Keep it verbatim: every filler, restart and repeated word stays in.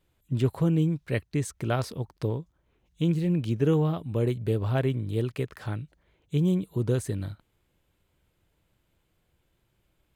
ᱡᱚᱠᱷᱚᱱ ᱤᱧ practice class ᱚᱠᱛᱚ ᱤᱧᱨᱮᱱ ᱜᱤᱫᱽᱨᱟᱹᱣᱟᱜ ᱵᱟᱹᱲᱤᱡ ᱵᱮᱣᱦᱟᱨᱤᱧ ᱧᱮᱞ ᱠᱮᱫ ᱠᱷᱟᱱ ᱤᱧᱤᱧ ᱩᱫᱟᱹᱥ ᱮᱱᱟ ᱾